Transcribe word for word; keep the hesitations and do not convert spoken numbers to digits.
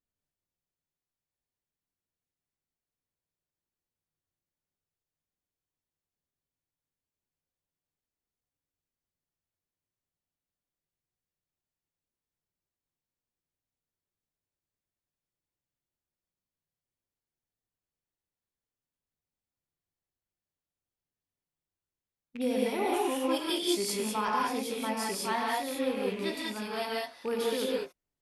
也没有说会一直听吧，但是也是蛮喜欢，是会有一阵子，因为我也是有